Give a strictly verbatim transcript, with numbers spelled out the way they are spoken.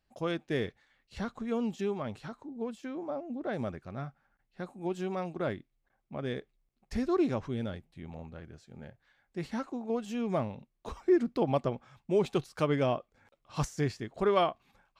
超えて、ひゃくよんじゅうまん、ひゃくごじゅうまんぐらいまでかな。ひゃくごじゅうまんぐらいまで手取りが増えないっていう問題ですよね。で、ひゃくごじゅうまん超えるとまたもう一つ壁が発生して、これは